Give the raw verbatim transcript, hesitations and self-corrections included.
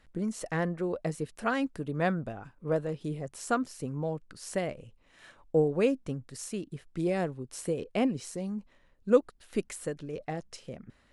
Prince Andrew, as if trying to remember whether he had something more to say, or waiting to see if Pierre would say anything, looked fixedly at him.